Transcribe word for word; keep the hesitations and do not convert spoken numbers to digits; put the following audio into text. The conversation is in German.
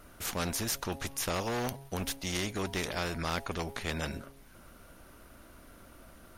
Francisco Pizarro und Diego de Almagro kennen.